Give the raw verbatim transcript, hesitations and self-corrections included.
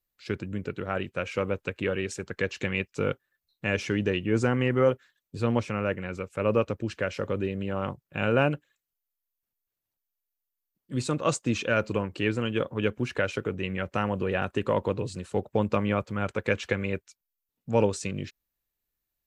sőt egy büntetőhárítással vette ki a részét a Kecskemét első idei győzelméből, viszont most jön a legnehezebb feladat a Puskás Akadémia ellen. Viszont azt is el tudom képzelni, hogy a, hogy a Puskás Akadémia támadó játéka akadozni fog pont amiatt, mert a Kecskemét valószínű